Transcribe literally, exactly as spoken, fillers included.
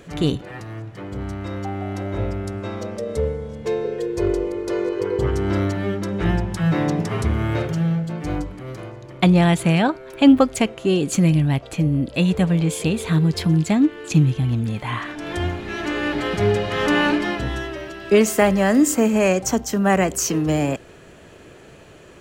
Oke. 안녕하세요. 행복찾기 진행을 맡은 에이더블유씨의 사무총장 진미경입니다. 일사년 새해 첫 주말 아침에